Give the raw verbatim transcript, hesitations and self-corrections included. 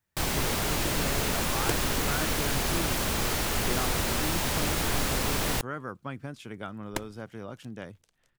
Forever. Mike Pence should have gotten one of those after the election day.